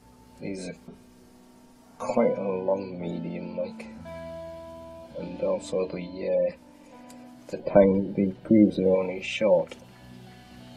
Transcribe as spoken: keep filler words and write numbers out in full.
These are quite a long medium, like, and also the uh, the time the grooves are only short.